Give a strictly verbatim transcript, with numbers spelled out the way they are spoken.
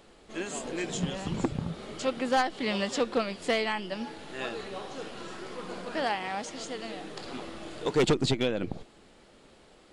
Siz ne düşünüyorsunuz? Çok güzel filmdi, çok komikti, eğlendim. Evet. Bu kadar yani, başka bir şey demiyorum. Okey, çok teşekkür ederim.